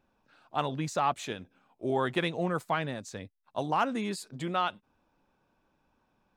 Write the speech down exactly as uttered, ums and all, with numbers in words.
on a lease option or getting owner financing. A lot of these do not